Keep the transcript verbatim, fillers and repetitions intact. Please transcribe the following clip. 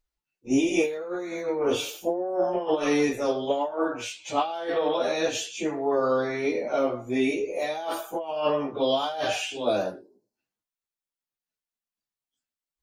The area was formerly the large tidal estuary of the Afon Glaslyn.